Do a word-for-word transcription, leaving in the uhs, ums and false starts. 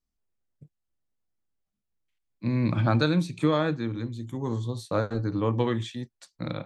امم احنا عندنا الام سي كيو عادي، الام سي كيو بالرصاص عادي اللي هو البابل شيت.